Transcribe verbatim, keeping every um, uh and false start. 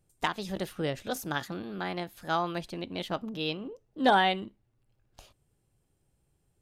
Darf ich heute früher Schluss machen? Meine Frau möchte mit mir shoppen gehen. Nein.